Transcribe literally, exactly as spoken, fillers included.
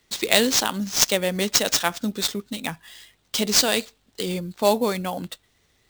Hvis vi alle sammen skal være med til at træffe nogle beslutninger, kan det så ikke øh, foregå enormt